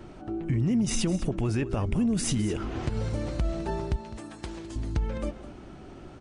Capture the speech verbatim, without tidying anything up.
Une émission proposée par Bruno Cyr.